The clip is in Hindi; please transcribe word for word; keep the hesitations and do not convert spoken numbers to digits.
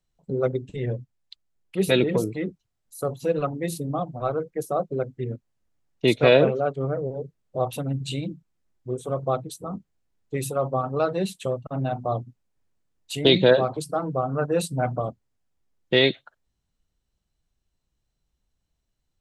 लगती है? किस देश बिल्कुल। की सबसे लंबी सीमा भारत के साथ लगती है? ठीक इसका है। पहला जो है वो ऑप्शन है चीन, दूसरा पाकिस्तान, तीसरा बांग्लादेश, चौथा नेपाल। ठीक चीन, है। पाकिस्तान, बांग्लादेश, नेपाल। ठीक।